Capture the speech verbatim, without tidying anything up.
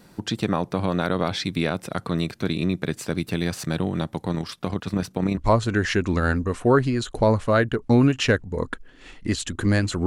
Určite mal toho na rováši viac ako niektorí iní predstavitelia Smeru, napokon už toho, čo sme spomínali. Compositor should learn before he is qualified to own a checkbook is to commence